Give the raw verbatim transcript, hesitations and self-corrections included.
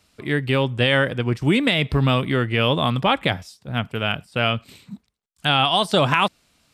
your guild there, which we may promote your guild on the podcast after that. So uh, also house